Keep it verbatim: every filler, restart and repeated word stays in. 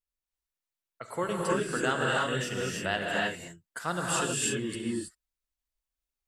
According to the predominant notion of the Vatican, condoms shouldn't be used